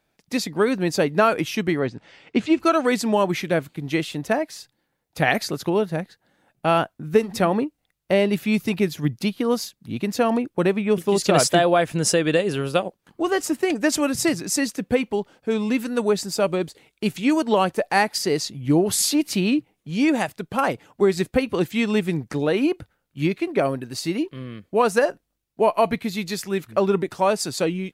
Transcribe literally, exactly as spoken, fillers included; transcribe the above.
disagree with me and say, no, it should be a reason. If you've got a reason why we should have a congestion tax, tax, let's call it a tax, uh, then tell me. And if you think it's ridiculous, you can tell me whatever your You're thoughts just gonna are. Just going to stay away from the C B D as a result. Well, that's the thing. That's what it says. It says to people who live in the western suburbs, if you would like to access your city, you have to pay. Whereas if people, if you live in Glebe, you can go into the city. Mm. Why is that? Well, oh, because you just live a little bit closer. So you